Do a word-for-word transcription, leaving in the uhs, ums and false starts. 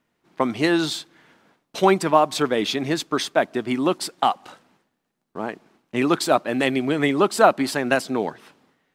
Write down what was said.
From his point of observation, his perspective, he looks up, right? He looks up, and then when he looks up, he's saying that's north.